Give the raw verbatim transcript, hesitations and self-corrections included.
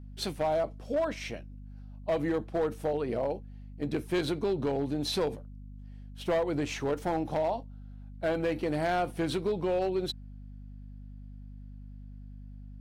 diversify a portion of your portfolio into physical gold and silver. Start with a short phone call, and they can have physical gold and